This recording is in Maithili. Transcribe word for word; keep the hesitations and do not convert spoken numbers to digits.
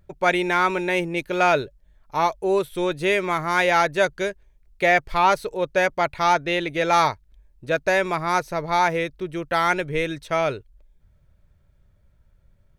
परिणाम नहि निकलल आ ओ सोझे महायाजक कैफास ओतय पठा देल गेलाह, जतय महासभा हेतु जुटान भेल छल।